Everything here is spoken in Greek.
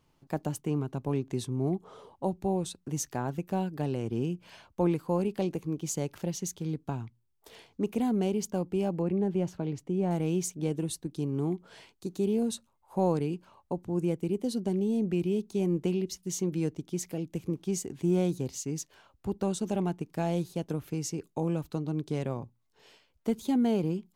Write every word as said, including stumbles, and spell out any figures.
καταστήματα πολιτισμού όπως δισκάδικα, γκαλερί, πολυχώροι καλλιτεχνικής έκφρασης κλπ. Μικρά μέρη στα οποία μπορεί να διασφαλιστεί η αραιή συγκέντρωση του κοινού και κυρίως χώροι όπου διατηρείται ζωντανή η εμπειρία και η εντέλειψη της συμβιωτικής καλλιτεχνικής διέγερσης που τόσο δραματικά έχει ατροφήσει όλο αυτόν τον καιρό. Τέτοια μέρη,